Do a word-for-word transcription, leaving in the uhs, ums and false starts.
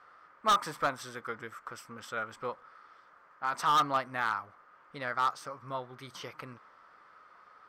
Marks and Spencer's are good with customer service, but at a time like now, you know, that sort of mouldy chicken